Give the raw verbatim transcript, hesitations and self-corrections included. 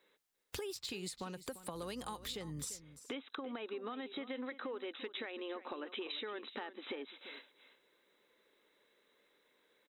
Please choose one of the following options. This call may be monitored and recorded for training or quality assurance purposes.